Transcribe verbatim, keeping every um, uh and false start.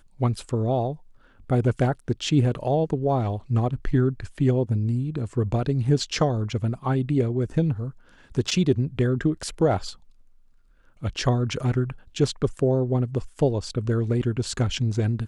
once for all, by the fact that she had all the while not appeared to feel the need of rebutting his charge of an idea within her that she didn't dare to express, a charge uttered just before one of the fullest of their later discussions ended.